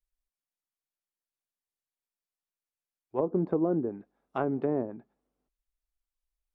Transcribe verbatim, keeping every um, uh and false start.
Welcome to London. I'm Dan.